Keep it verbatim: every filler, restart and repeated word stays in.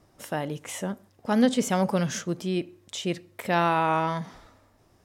Felix, quando ci siamo conosciuti circa